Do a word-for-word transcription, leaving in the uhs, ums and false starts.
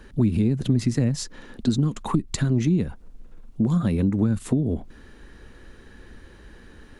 We hear that Missus S does not quit Tangier. Why and wherefore?